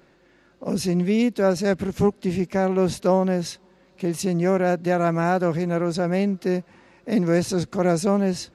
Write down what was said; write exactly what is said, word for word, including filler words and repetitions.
Os invito a hacer fructificar los dones que el Señor ha derramado generosamente en vuestros corazones